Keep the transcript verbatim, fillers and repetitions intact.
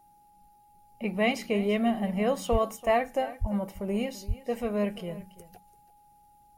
Ik winskje jimme in heel soad sterkte om it ferlies te ferwurkjen.